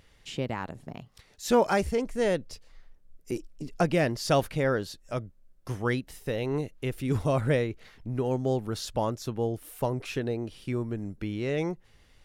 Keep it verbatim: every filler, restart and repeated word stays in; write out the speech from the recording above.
shit out of me. So I think that, again, self-care is a great thing if you are a normal, responsible, functioning human being.